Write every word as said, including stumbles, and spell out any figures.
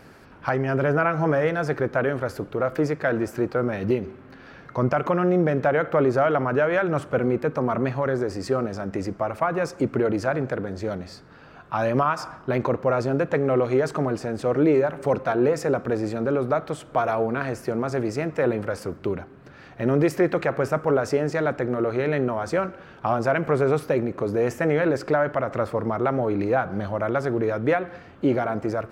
Jaime Andrés Naranjo Medina, secretario de Infraestructura Física del Distrito de Medellín. Contar con un inventario actualizado de la malla vial nos permite tomar mejores decisiones, anticipar fallas y priorizar intervenciones. Además, la incorporación de tecnologías como el sensor LIDAR fortalece la precisión de los datos para una gestión más eficiente de la infraestructura. En un distrito que apuesta por la ciencia, la tecnología y la innovación, avanzar en procesos técnicos de este nivel es clave para transformar la movilidad, mejorar la seguridad vial y garantizar